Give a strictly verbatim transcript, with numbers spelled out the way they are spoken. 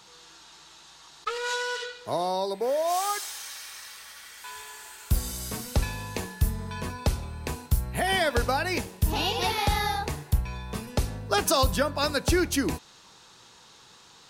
All aboard! Hey, everybody! Hey, Bill! Let's all jump on the choo-choo.